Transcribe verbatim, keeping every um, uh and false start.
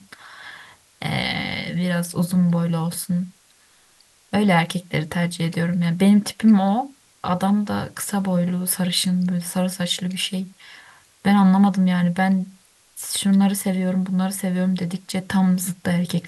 Ee, biraz uzun boylu olsun. Öyle erkekleri tercih ediyorum. Yani benim tipim o. Adam da kısa boylu, sarışın, böyle sarı saçlı bir şey. Ben anlamadım yani. Ben şunları seviyorum, bunları seviyorum dedikçe tam zıttı erkek